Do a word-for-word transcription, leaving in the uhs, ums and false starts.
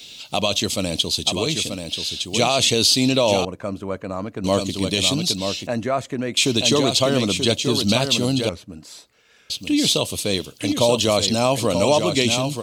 about your financial situation. Your financial situation. Josh has seen it all when it comes to economic and market conditions, and, market, and Josh can make sure that your retirement sure objectives your retirement match your investments. Do yourself a favor Do and call Josh now for a no obligation